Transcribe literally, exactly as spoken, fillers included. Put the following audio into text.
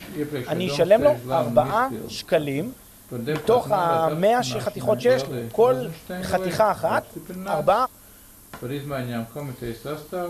אני אשלם לו ארבעה שקלים, מתוך המאה חתיכות שיש לי, כל חתיכה אחת, ארבעה.